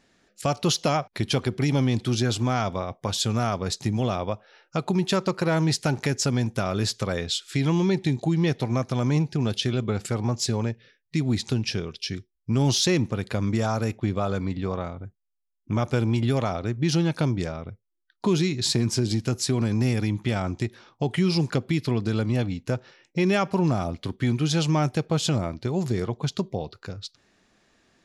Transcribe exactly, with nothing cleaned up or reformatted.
Fatto sta che ciò che prima mi entusiasmava, appassionava e stimolava ha cominciato a crearmi stanchezza mentale e stress, fino al momento in cui mi è tornata alla mente una celebre affermazione di Winston Churchill: non sempre cambiare equivale a migliorare, ma per migliorare bisogna cambiare. Così, senza esitazione né rimpianti, ho chiuso un capitolo della mia vita e ne apro un altro più entusiasmante e appassionante, ovvero questo podcast.